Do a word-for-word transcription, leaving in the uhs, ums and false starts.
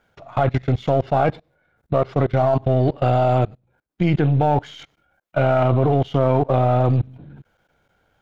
hydrogen sulfide, but for example, uh, peat and bogs, uh, but also um,